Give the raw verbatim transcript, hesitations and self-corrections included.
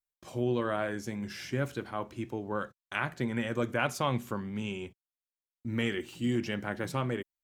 polarizing shift of how people were acting. And it, like that song for me made a huge impact. I saw it made a